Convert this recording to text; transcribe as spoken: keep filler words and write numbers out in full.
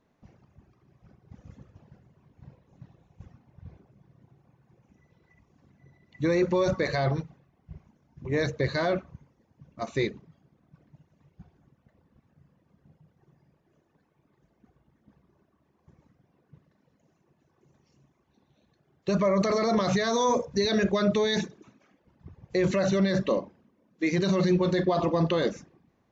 Yo ahí puedo despejar, ¿no? Voy a despejar así. Entonces, para no tardar demasiado, dígame cuánto es en fracción esto. Dijiste sobre cincuenta y cuatro, ¿cuánto es?